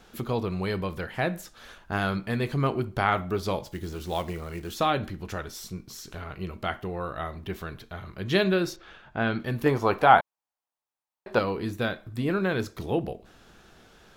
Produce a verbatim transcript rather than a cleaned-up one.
difficult and way above their heads, um, and they come out with bad results because there's lobbying on either side and people try to, uh, you know, backdoor um, different um, agendas um, and things like that. Though is that the internet is global.